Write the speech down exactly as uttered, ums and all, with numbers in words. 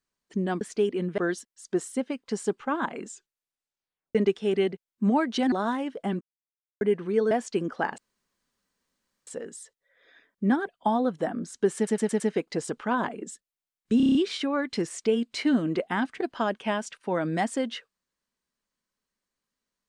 number state investors specific to Surprise indicated more gen live and real investing classes. Not all of them specific to Surprise. Be sure to stay tuned after the podcast for a message